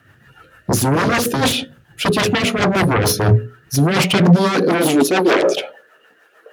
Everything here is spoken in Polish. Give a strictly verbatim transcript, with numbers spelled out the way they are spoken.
Zły jesteś? Przecież masz ładne włosy, zwłaszcza gdy je rozrzuca wiatr.